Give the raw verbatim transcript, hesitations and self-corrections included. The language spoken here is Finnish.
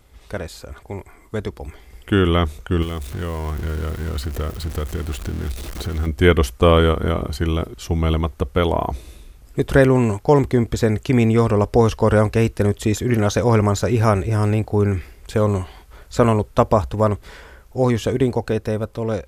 kädessään kuin vetypommi. Kyllä, kyllä, joo, ja, ja, ja sitä, sitä tietysti niin senhän tiedostaa ja, ja sillä sumeilematta pelaa. Nyt reilun kolmekymppisen Kimin johdolla Pohjois-Korea on kehittänyt siis ydinaseohjelmansa ihan, ihan niin kuin se on sanonut tapahtuvan. Ohjus- ja ydinkokeet eivät ole